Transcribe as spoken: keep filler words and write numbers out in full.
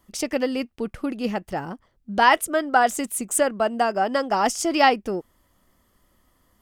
ಪ್ರೇಕ್ಷಕರಲ್ಲಿದ್ ಪುಟ್ಟ ಹುಡ್ಗಿ ಹತ್ರ ಬ್ಯಾಟ್ಸ್ಮನ್ ಬಾರ್ಸಿದ್ ಸಿಕ್ಸರ್ ಬಂದಾಗ ನಂಗ್ ಆಶ್ಚರ್ಯ ಆಯ್ತು.